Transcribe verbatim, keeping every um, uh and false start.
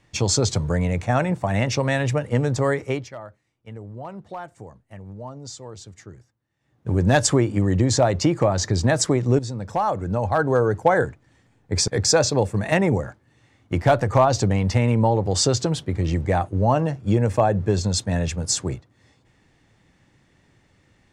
system, bringing accounting, financial management, inventory, H R into one platform and one source of truth. With NetSuite, you reduce I T costs because NetSuite lives in the cloud with no hardware required, accessible from anywhere. You cut the cost of maintaining multiple systems because you've got one unified business management suite.